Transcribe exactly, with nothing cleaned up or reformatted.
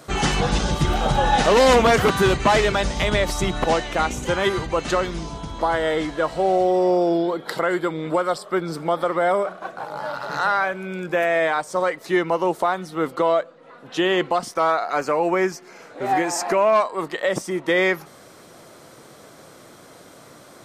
Hello and welcome to the Bynum M F C podcast. Tonight we're joined by the whole crowd in Witherspoons, Motherwell, and uh, a select few Motherwell fans. We've got Jay, Buster as always, we've got Scott, we've got S C Dave.